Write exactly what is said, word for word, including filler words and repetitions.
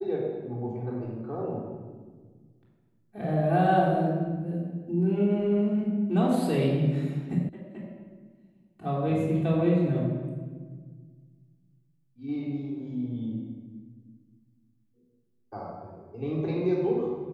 no governo americano? É, hum, não sei. Talvez sim, talvez não. E ele. Tá, peraí. Ele é empreendedor?